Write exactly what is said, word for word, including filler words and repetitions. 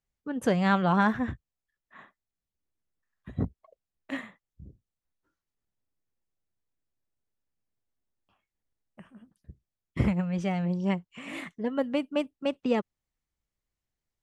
มันสวยงามเหรอฮะไม่ใช่ไม่ใช่แล้วมันไม่ไม่ไม่เตรียม